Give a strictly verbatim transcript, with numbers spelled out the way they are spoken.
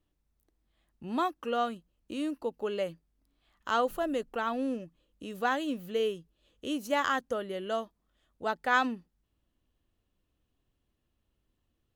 Moklɔ inkokole awufemeklau ivarivlei ivia atɔlielɔ wakam